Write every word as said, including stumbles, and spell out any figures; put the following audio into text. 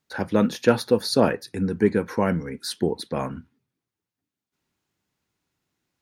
have lunch just off-site in the bigger primary sports barn.